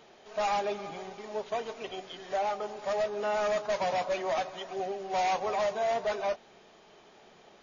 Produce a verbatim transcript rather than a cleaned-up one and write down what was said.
فعليهم بمصيطهم إلا من تولى وكفر فيعذبه الله العذاب الأكبر.